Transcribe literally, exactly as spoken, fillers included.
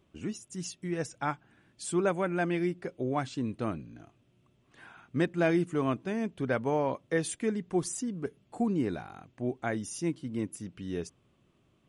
Justice U S A, sous la voix de l'Amérique, Washington. Maître Larry Florentin, tout d'abord, est-ce que l'est possible kounye là pour Haïtiens qui gen T P S?